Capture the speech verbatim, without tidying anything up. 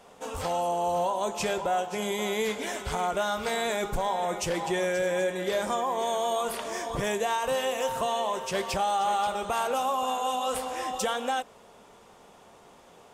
خاک بقی حرم پاک گریه هاست، پدر خاک کربلاست. جنت